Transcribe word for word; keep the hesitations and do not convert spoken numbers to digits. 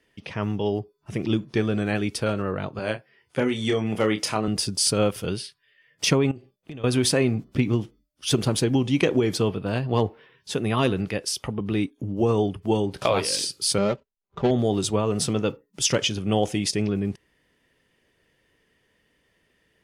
Campbell, I think Luke Dillon and Ellie Turner are out there. Very young, very talented surfers. Showing, you know, as we were saying, people sometimes say, well, do you get waves over there? Well, certainly Ireland gets probably world, world class oh, yeah. surf. Cornwall as well, and some of the stretches of northeast England. In-